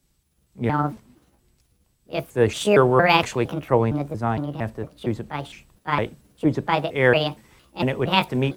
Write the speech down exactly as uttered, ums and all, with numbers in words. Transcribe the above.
You know, if the shear were actually controlling the design, you'd have to choose it by, by choose it by the area, and it would have to meet